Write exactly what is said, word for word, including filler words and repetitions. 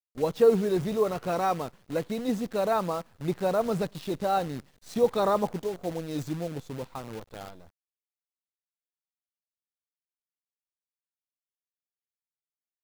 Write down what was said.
Wachawi vile vile wana karama, lakini hizi karama ni karama za kishetani, sio karama kutoka kwa Mwenyezi Mungu Subhanahu wa Ta'ala.